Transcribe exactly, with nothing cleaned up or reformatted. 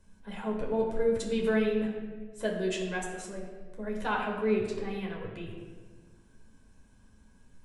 "I hope it won't prove to be Vrain," said Lucian restlessly, for he thought how grieved Diana would be.